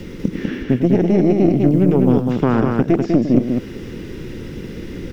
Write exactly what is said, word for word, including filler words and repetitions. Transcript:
Men det her det er ikke et julenummer fra, fra den tid.